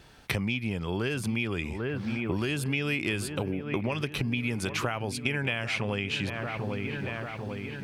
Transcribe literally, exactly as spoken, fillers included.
comedian Liz Miele. Liz Miele, Liz Miele is a, one of the comedians that travels internationally. She's internationally.